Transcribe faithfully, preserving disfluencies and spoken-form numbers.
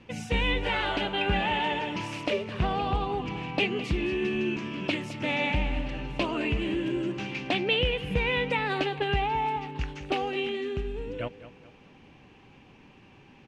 Sit down and the rest it home into despair for you and me. Sit down and prayer for you. Don't, don't.